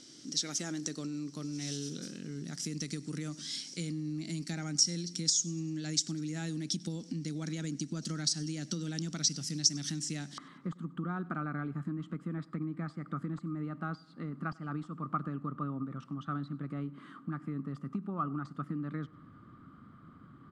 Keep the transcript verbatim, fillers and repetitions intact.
desgraciadamente con, con el, el accidente que ocurrió en, en Carabanchel, que es un, la disponibilidad de un equipo de guardia veinticuatro horas al día todo el año para situaciones de emergencia estructural, para la realización de inspecciones técnicas y actuaciones inmediatas eh, tras el aviso por parte del Cuerpo de Bomberos. Como saben, siempre que hay un accidente de este tipo o alguna situación de riesgo